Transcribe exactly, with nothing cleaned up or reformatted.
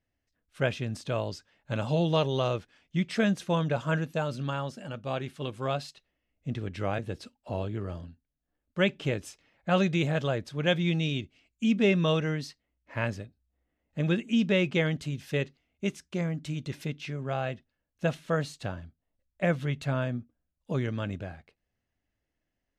fresh installs, and a whole lot of love, you transformed one hundred thousand miles and a body full of rust into a drive that's all your own. Brake kits, L E D headlights, whatever you need, eBay Motors has it. And with eBay Guaranteed Fit, it's guaranteed to fit your ride the first time, every time, or your money back.